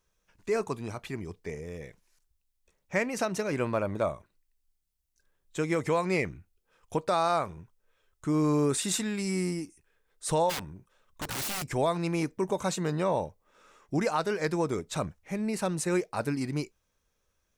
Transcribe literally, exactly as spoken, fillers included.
때였거든요. 하필이면 요때. 해미 삼세가 이런 말합니다. 저기요 교황님, 그 땅 그 시실리 섬 그 다시 교황님이 뿔꺽하시면요, 우리 아들 에드워드, 참 헨리 삼세의 아들 이름이